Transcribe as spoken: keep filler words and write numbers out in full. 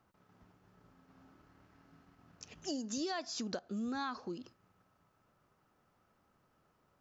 иди отсюда нахуй